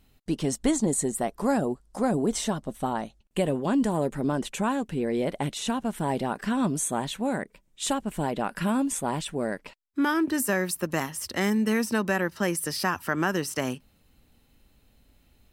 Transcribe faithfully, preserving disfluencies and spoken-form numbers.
Because businesses that grow, grow with Shopify. Get a one dollar per month trial period at shopify.com slash work. Shopify.com slash work. Mom deserves the best, and there's no better place to shop for Mother's Day